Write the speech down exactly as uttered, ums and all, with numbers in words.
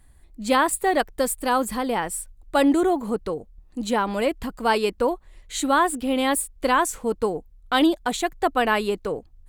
जास्त रक्तस्त्राव झाल्यास पंडुरोग होतो, ज्यामुळे थकवा येतो, श्वास घेण्यास त्रास होतो आणि अशक्तपणा येतो.